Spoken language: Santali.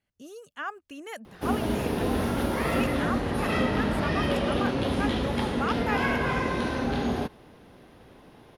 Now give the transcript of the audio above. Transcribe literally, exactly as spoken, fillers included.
ᱤᱧ ᱟᱢ ᱛᱤᱱᱟᱹᱜ ᱫᱷᱟᱣ ᱤᱧ ᱞᱟᱹᱭ ᱟᱠᱟᱫ ᱢᱮᱭᱟ ᱡᱮ ᱟᱢ ᱤᱧᱟᱹᱜ ᱫᱳᱠᱟᱱ ᱥᱟᱢᱟᱝ ᱨᱮ ᱟᱢᱟᱜ ᱫᱳᱠᱟᱱ ᱫᱚᱦᱚ ᱵᱟᱢ ᱫᱟᱲᱮᱭᱟᱜᱼᱟ ?